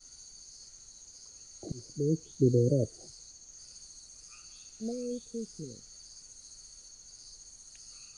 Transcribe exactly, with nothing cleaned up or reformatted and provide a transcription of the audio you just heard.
Slechts berat. Merry Christmas.